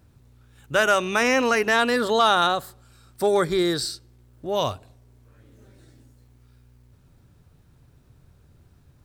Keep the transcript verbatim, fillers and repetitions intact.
That a man lay down his life for his what?